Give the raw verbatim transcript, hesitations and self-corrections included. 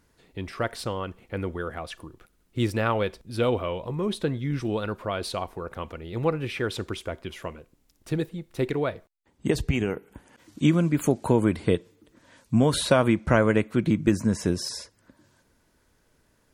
in Trexon and the Warehouse Group. He's now at Zoho, a most unusual enterprise software company, and wanted to share some perspectives from it. Timothy, take it away. Yes, Peter. Even before COVID hit, most savvy private equity businesses